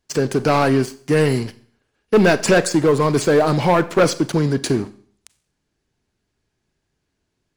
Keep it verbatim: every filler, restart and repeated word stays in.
and to die is gain. In that text, he goes on to say, I'm hard pressed between the two.